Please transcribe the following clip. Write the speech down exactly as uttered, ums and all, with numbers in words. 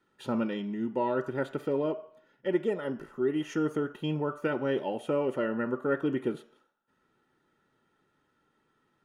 summon a new bar that has to fill up. And again, I'm pretty sure thirteen worked that way also, if I remember correctly, because